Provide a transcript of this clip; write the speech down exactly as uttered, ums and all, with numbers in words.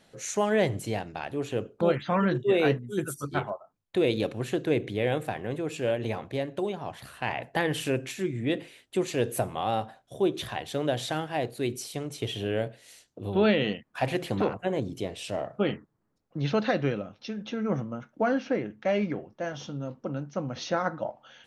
双刃剑吧，就是不对，双刃剑，哎，对自你这个说太好己，了。对，也不是对别人，反正就是两边都要害。但是至于就是怎么会产生的伤害最轻，其实呃对，还是挺麻就烦的一件事儿。对，你说太对了。其实其实就是什么，关税该有，但是呢，不能这么瞎搞。